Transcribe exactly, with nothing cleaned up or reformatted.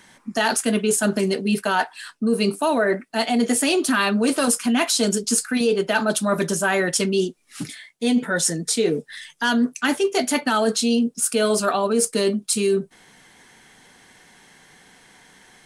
that's going to be something that we've got moving forward. And at the same time, with those connections, it just created that much more of a desire to meet in person too. Um, I think that technology skills are always good to